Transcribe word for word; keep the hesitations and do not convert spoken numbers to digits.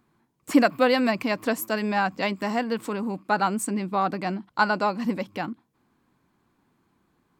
Till att börja med kan jag trösta dig med att jag inte heller får ihop balansen i vardagen alla dagar i veckan.